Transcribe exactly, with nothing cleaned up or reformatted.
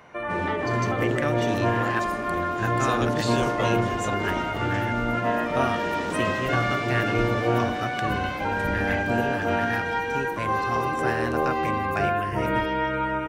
เป็นเก้าทีนะครับแล้วก็อันนี้เป็นตรงไหนนะครับก็สิ่งที่เราต้องการรีมูฟออกก็คือพื้นหลังนะครับที่เป็นท้องฟ้าแล้วก็เป็นใบไม้